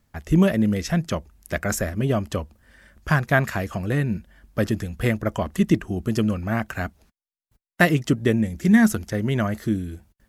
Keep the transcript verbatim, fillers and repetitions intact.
อาทิเมื่อแอนิเมชันจบแต่กระแสไม่ยอมจบผ่านการขายของเล่นไปจนถึงเพลงประกอบที่ติดหูเป็นจำนวนมากครับแต่อีกจุดเด่นหนึ่งที่น่าสนใจไม่น้อยคือ